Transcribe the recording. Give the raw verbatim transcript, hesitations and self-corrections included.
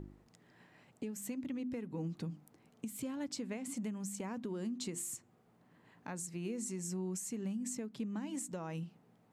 Eu sempre me pergunto, e se ela tivesse denunciado antes? Às vezes, o silêncio é o que mais dói.